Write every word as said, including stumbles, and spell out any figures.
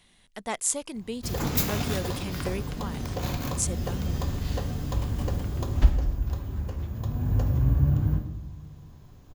At that second beating, Pinocchio became very quiet and said no more.